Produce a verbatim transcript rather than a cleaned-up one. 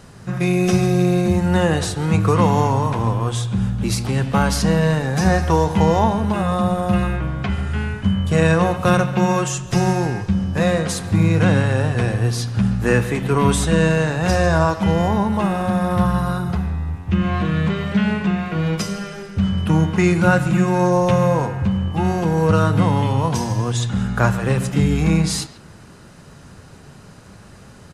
Είναι μικρός, δισκέπασε το χώμα και ο καρπός που έσπηρες δε φυτρώσε ακόμα. Του πηγαδιού ουρανός καθρέφτης